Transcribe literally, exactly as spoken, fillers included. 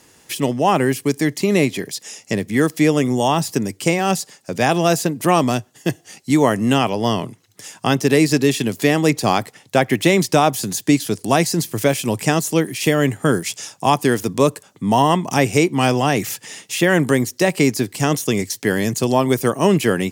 waters with their teenagers. And if you're feeling lost in the chaos of adolescent drama, you are not alone. On today's edition of Family Talk, Doctor James Dobson speaks with licensed professional counselor Sharon Hirsch, author of the book, Mom, I Hate My Life. Sharon brings decades of counseling experience along with her own journey